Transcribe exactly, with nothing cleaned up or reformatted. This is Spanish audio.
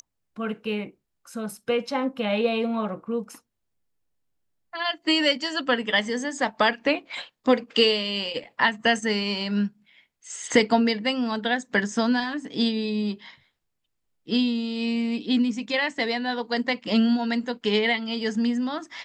porque sospechan que ahí hay un Horcrux. Ah, sí, de hecho es súper graciosa esa parte porque hasta se, se convierten en otras personas y, y, y ni siquiera se habían dado cuenta que en un momento que eran ellos mismos